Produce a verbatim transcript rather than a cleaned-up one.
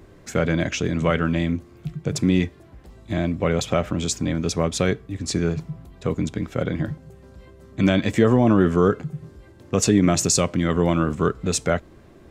If I didn't actually invite or name, that's me. And BuddyOS Platform is just the name of this website. You can see the tokens being fed in here. And then if you ever want to revert, let's say you mess this up and you ever want to revert this back